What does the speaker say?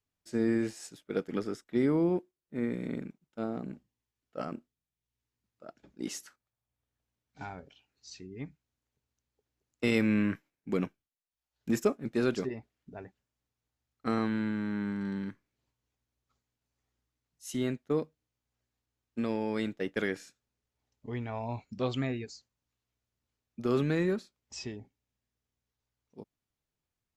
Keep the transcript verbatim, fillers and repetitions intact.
Entonces, espérate, los escribo. eh, tan, tan, tan. Listo. A ver, sí, Em, bueno, ¿listo? Empiezo yo. sí, dale. Am, ciento noventa y tres. Uy, no, dos medios. ¿Dos medios? Sí,